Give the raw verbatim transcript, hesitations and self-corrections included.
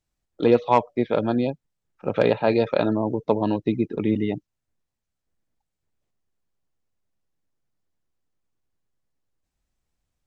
ليا صحاب كتير في ألمانيا، فلو في أي حاجة فأنا موجود طبعا وتيجي تقولي لي يعني.